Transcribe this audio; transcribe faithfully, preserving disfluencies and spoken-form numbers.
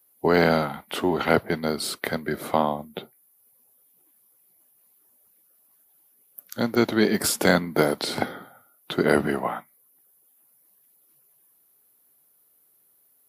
where true happiness can be found, and that we extend that to everyone.